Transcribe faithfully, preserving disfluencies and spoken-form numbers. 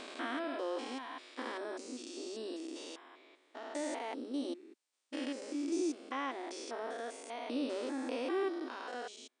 이